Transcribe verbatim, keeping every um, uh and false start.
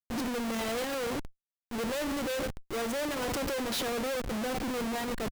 mimea yao. Vilevile wazee na watoto wanashauriwa kubaki nyumbani